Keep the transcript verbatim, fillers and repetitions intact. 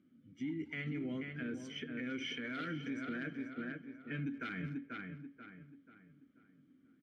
Did anyone else share this laugh and the time?